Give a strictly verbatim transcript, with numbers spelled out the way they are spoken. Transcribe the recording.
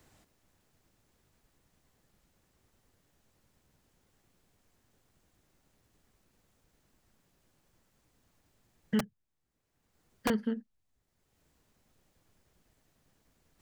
Hı hı.